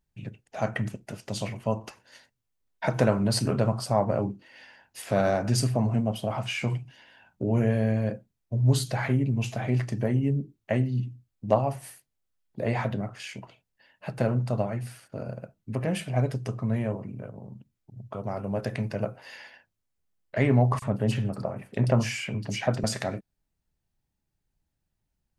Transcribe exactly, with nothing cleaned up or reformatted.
اللي بتتحكم في الت- في التصرفات، حتى لو الناس اللي قدامك صعبة قوي. فدي صفة مهمة بصراحة في الشغل. و- ومستحيل مستحيل تبين أي ضعف لأي حد معاك في الشغل، حتى لو أنت ضعيف. آه، ما بتكلمش في الحاجات التقنية وال- ومعلوماتك أنت، لا. أي موقف ما تبينش إنك ضعيف، أنت مش أنت مش حد ماسك عليك.